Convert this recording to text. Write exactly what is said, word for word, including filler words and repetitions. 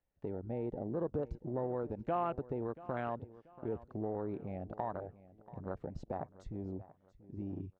They were made a little bit lower than God, but they were crowned with glory and honor, in reference back to the